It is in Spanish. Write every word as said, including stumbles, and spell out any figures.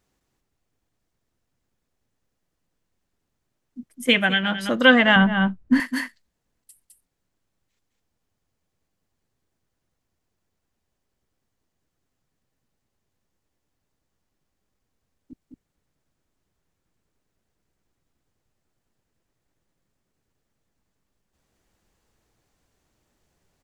Sí, para nosotros era...